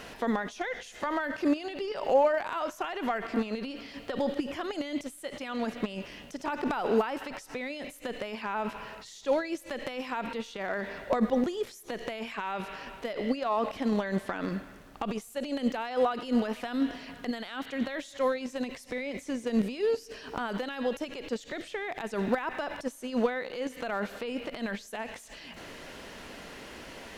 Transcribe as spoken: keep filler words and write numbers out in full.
from our church, from our community, or outside of our community that will be coming in to sit down with me to talk about life experience that they have, stories that they have to share, or beliefs that they have that we all can learn from. I'll be sitting and dialoguing with them, and then after their stories and experiences and views, uh, then I will take it to Scripture as a wrap-up to see where it is that our faith intersects.